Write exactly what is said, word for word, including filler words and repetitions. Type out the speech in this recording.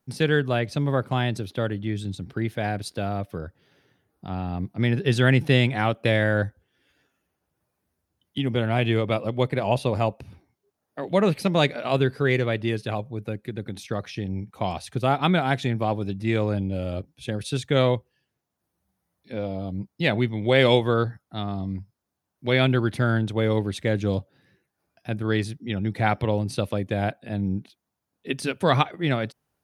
considered, like, some of our clients have started using some prefab stuff or, um, I mean, is there anything out there you know better than I do about, like, what could also help or what are some, like, other creative ideas to help with the the construction costs? 'Cause I I'm actually involved with a deal in, uh, San Francisco. Um, yeah, we've been way over, um, way under returns, way over schedule, had to raise, you know, new capital and stuff like that, and it's a for a high you know, it's